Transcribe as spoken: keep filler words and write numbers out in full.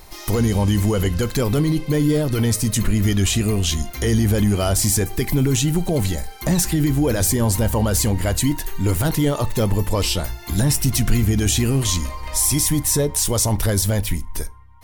Prenez rendez-vous avec Dr Dominique Meyer de l'Institut privé de chirurgie. Elle évaluera si cette technologie vous convient. Inscrivez-vous à la séance d'information gratuite le vingt et un octobre prochain. L'Institut privé de chirurgie, six cent quatre-vingt-sept, soixante-treize vingt-huit.